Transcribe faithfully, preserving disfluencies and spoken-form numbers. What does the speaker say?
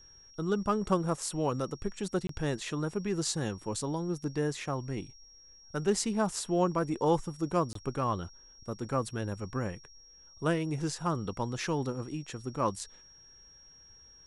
And Limpang Tung hath sworn that the pictures that he paints shall never be the same for so long as the days shall be. And this he hath sworn by the oath of the gods of Pegana, that the gods may never break, laying his hand upon the shoulder of each of the gods,